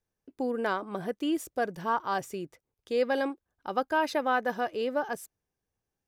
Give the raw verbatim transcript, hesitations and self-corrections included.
पूर्णा महती स्पर्धा आसीत्, केवलम् अवकाशवादः एव अस्माकं